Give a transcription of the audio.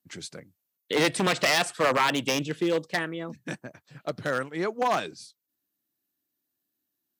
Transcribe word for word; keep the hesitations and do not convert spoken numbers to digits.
Interesting. Is it too much to ask for a Rodney Dangerfield cameo? Apparently it was.